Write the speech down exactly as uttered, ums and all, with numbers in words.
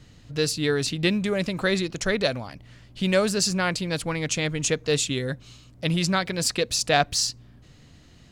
this year is he didn't do anything crazy at the trade deadline. He knows this is not a team that's winning a championship this year, and he's not going to skip steps